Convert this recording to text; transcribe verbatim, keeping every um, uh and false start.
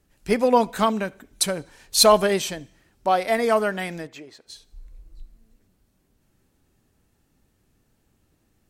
People don't come to, to salvation by any other name than Jesus.